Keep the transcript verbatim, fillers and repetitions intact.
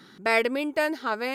badminton हांवें